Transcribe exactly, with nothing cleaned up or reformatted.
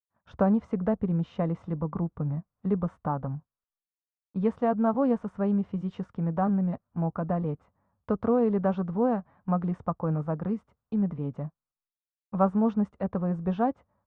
что они всегда перемещались либо группами, либо стадом. Если одного я со своими физическими данными мог одолеть, то трое или даже двое могли спокойно загрызть и медведя. Возможность этого избежать